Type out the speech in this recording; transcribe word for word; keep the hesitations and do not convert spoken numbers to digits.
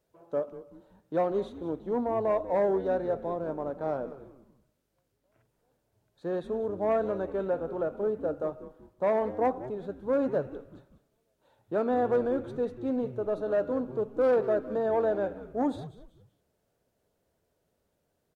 ja on istunud Jumala aujärje paremale käele. See suur vaenlane, kellega tuleb võidelda, ta on praktiliselt võidetud. Ja me võime üksteist kinnitada selle tuntud tõega, et me oleme usk